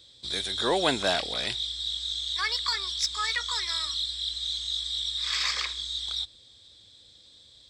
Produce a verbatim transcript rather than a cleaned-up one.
There's a girl went that way.